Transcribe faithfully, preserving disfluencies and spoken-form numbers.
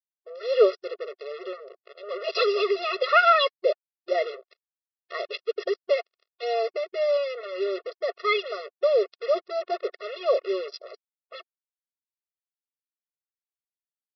ミルをするからくれるんですけども、ぐちゃぐちゃぐちゃって、はーってやるんです。はい。そして、えー、先生の用意としては、タイマーと記録を書く紙を用意しました。